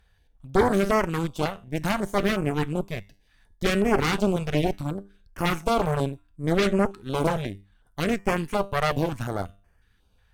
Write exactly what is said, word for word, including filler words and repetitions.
दोन हजार नऊच्या विधानसभा निवडणुकीत त्यांनी राजमुंद्री येथून खासदार म्हणून निवडणूक लढवली आणि त्यांचा पराभव झाला.